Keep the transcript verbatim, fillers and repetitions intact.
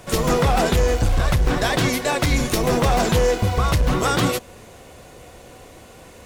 Daddy, daddy, come on,